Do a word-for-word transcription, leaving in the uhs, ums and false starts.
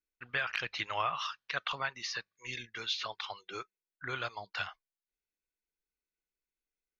Albert Crétinoir, quatre-vingt-dix-sept mille deux cent trente-deux Le Lamentin